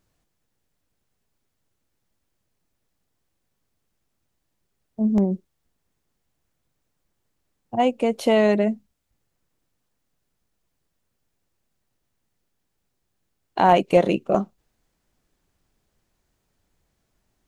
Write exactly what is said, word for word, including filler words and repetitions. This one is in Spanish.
Ujú. Ay, qué chévere. Ay, qué rico.